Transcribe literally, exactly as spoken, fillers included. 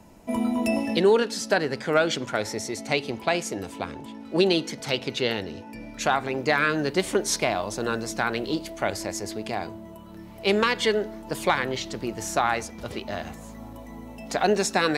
In order to study the corrosion processes taking place in the flange, we need to take a journey, travelling down the different scales and understanding each process as we go. Imagine the flange to be the size of the Earth. To understand